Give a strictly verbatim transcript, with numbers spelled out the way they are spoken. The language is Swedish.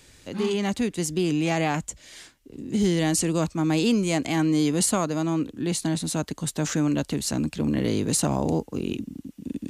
Det är naturligtvis billigare att hyra en surrogatmamma i Indien än i U S A. Det var någon lyssnare som sa att det kostar sjuhundratusen kronor i U S A och, och i,